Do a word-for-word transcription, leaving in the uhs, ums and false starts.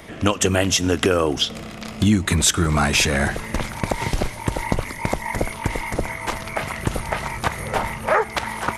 Not to mention the girls. You can screw my share.